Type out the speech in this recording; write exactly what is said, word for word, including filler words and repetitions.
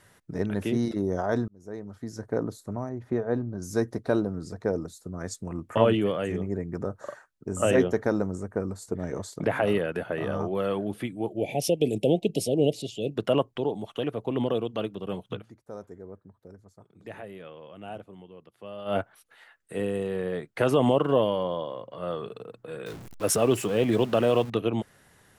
لان في اكيد. علم زي ما في الذكاء الاصطناعي، في علم ازاي تكلم الذكاء الاصطناعي اسمه البرومبت ايوه ايوه انجينيرنج ده. ازاي ايوه. تكلم الذكاء الاصطناعي دي اصلا ف حقيقة، دي حقيقة. آه و- وفي و- وحسب ال- انت ممكن تسأله نفس السؤال بثلاث طرق مختلفة، كل مرة يرد عليك بطريقة مختلفة. يديك ثلاث اجابات مختلفة، صح دي مظبوط. حقيقة. اه، انا عارف الموضوع ده. ف آه، كذا مرة آه، آه، بسأله سؤال يرد عليا رد غير